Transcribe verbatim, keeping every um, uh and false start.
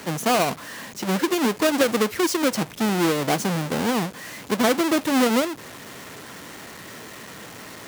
하면서 지금 흑인 유권자들의 표심을 잡기 위해 나섰는데요. 이 바이든 대통령은